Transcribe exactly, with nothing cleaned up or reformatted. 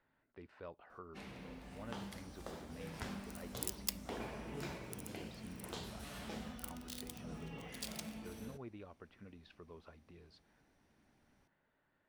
They felt heard. One of the things that was amazing, that ideas came out of conversation. There's no way the opportunities for those ideas